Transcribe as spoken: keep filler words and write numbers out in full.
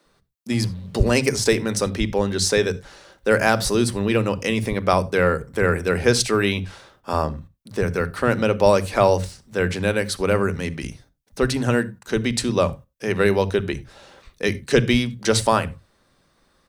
these blanket statements on people and just say that they're absolutes when we don't know anything about their their their history, um, their their current metabolic health, their genetics, whatever it may be. thirteen hundred could be too low. It very well could be. It could be just fine.